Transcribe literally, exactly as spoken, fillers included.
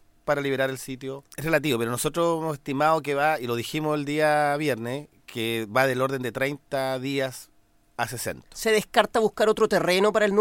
para liberar el sitio. Es relativo, pero nosotros hemos estimado que va, y lo dijimos el día viernes, que va del orden de treinta días a sesenta. ¿Se descarta buscar otro terreno para el